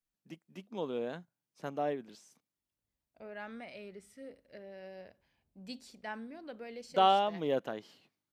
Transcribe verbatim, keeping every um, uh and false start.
Dik dik mi oluyor ya? Sen daha iyi bilirsin. Öğrenme eğrisi e, dik denmiyor da böyle şey Dağ işte. mı yatay?